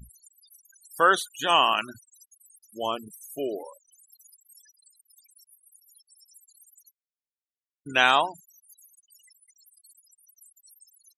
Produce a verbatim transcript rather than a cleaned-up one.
First John one four. Now,